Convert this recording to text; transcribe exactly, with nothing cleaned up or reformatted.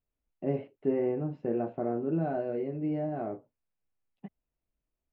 Este, no sé, la farándula de hoy en día